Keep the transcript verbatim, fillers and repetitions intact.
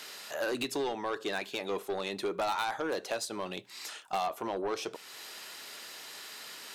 it gets a little murky, and I can't go fully into it. But I heard a testimony uh, from a worship